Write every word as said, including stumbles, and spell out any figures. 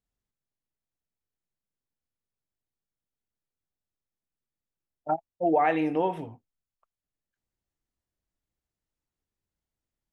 O Alien novo?